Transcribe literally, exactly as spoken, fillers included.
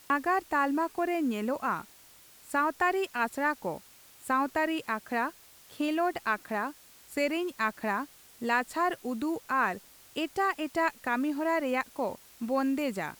ᱱᱟᱜᱟᱨ ᱛᱟᱞᱢᱟ ᱠᱚᱨᱮ ᱧᱮᱞᱚᱜᱼᱟ ᱥᱟᱣᱛᱟᱹᱨᱤ ᱟᱥᱲᱟ ᱠᱚ, ᱥᱟᱣᱛᱟᱹᱨᱤ ᱟᱠᱷᱲᱟ, ᱠᱷᱮᱞᱚᱸᱰ ᱟᱠᱷᱲᱟ, ᱥᱮᱨᱮᱧ ᱟᱠᱷᱲᱟ, ᱞᱟᱪᱷᱟᱲ ᱩᱫᱩᱜ ᱟᱨ ᱮᱴᱟᱜ ᱮᱴᱟᱜ ᱠᱟᱹᱢᱤᱦᱚᱨᱟ ᱨᱮᱭᱟᱜ ᱠᱚ ᱵᱚᱱᱫᱮᱡᱟ ᱾